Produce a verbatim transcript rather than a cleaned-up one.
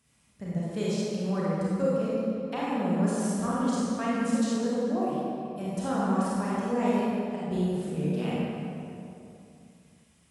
But the fish, in order to cook it, everyone was astonished at finding such a little boy, and Tom was quite delighted at being free again.